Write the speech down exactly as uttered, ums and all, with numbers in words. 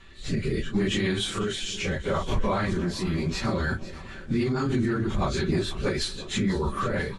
Ticket, which is first checked up by the receiving teller. The amount of your deposit is placed to your credit.